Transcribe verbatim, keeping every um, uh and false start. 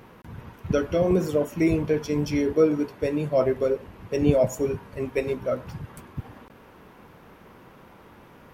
The term is roughly interchangeable with penny horrible, penny awful, and penny blood.